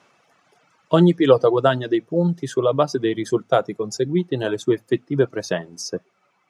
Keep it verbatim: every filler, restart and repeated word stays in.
Ogni pilota guadagna dei punti sulla base dei risultati conseguiti nelle sue effettive presenze.